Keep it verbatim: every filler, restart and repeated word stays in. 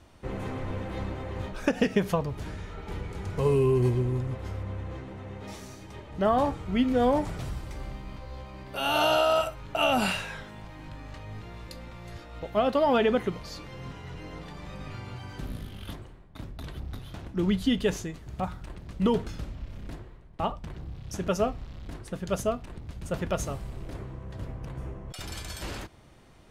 Pardon. Oh. Non? Oui, non? euh, euh. Bon, en attendant, on va aller battre le boss. Le wiki est cassé. Ah. Nope. Ah. C'est pas ça? Ça fait pas ça? Ça fait pas ça.